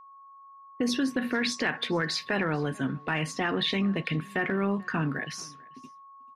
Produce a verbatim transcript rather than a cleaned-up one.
This was the first step towards federalism by establishing the Confederal Congress.